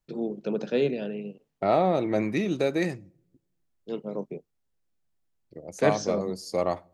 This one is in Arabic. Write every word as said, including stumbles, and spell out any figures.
اوه، انت متخيل يعني؟ اه المنديل ده دهن. يا نهار ابيض. بيبقى صعب كارثه أوي والله. الصراحة.